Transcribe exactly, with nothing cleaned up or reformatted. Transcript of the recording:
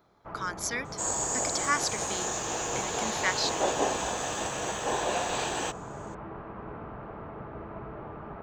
Concert, a catastrophe, and a confession.